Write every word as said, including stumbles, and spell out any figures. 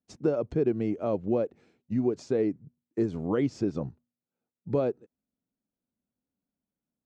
the epitome of what you would say is racism. But